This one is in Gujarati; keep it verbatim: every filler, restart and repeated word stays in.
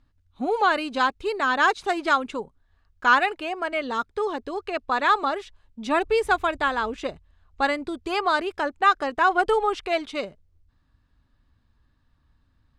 હું મારી જાતથી નારાજ થઈ જાઉં છું કારણ કે મને લાગતું હતું કે પરામર્શ ઝડપી સફળતા લાવશે, પરંતુ તે મારી કલ્પના કરતાં વધુ મુશ્કેલ છે.